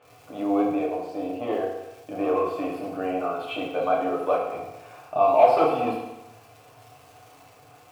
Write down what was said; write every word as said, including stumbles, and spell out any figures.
you would be able to see here, you'd be able to see some green on his cheek that might be reflecting. Um, also, if you use